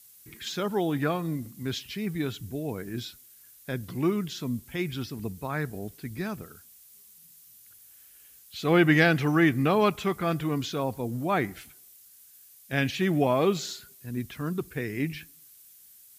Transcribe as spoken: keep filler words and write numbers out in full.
several young mischievous boys had glued some pages of the Bible together. So he began to read, Noah took unto himself a wife, and she was, and he turned the page,